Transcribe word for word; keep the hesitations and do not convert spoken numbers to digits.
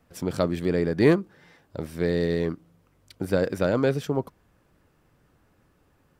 עצמך בשביל הילדים, וזה זה היה מאיזשהו מקום.